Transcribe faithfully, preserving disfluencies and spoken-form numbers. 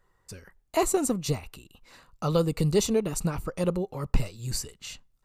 Essence of Jackie, a leather conditioner that's not for edible or pet usage.